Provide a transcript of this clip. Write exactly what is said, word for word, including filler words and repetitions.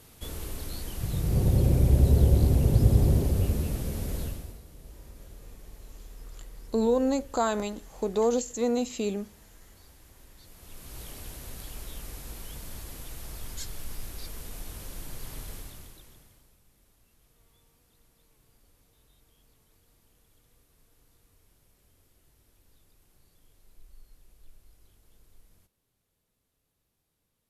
Лунный камень. Художественный фильм.